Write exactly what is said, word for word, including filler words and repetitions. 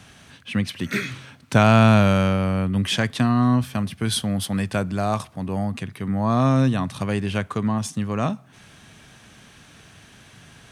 Je m'explique. T'as, euh, donc chacun fait un petit peu son, son état de l'art pendant quelques mois. Il y a un travail déjà commun à ce niveau-là.